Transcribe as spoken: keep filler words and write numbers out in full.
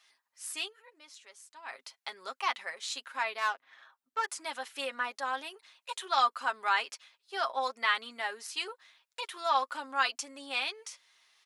Seeing her mistress start and look at her, she cried out, "But never fear, my darling. It will all come right. Your old Nanny knows you. It will all come right in the end."